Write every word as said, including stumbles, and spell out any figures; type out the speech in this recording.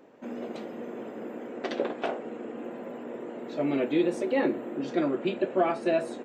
So I'm going to do this again. I'm just going to repeat the process